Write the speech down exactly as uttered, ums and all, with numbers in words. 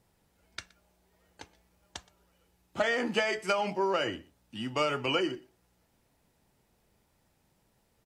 Pancakes on parade. You better believe it.